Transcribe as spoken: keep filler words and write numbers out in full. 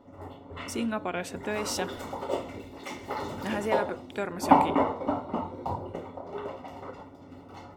Singaporessa töissä. Nähän siellä törmäsi jokin